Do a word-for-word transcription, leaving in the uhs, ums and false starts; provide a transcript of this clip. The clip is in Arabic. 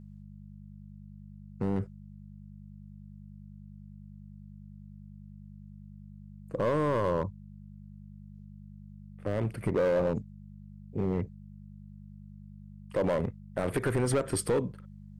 مم. اه، فهمتك يبقى. مم. طبعا. على فكرة في ناس بقى بتصطاد